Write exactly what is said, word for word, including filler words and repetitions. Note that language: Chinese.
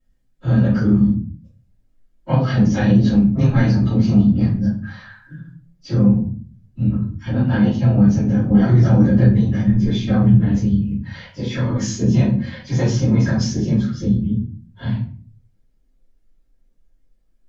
呃那个包含在一种另外一种东西里面的。就嗯，可能哪一天我真的我要遇到我的本命，可能就需要明白这一点，就需要实践，就在行为上实践出这一点。哎。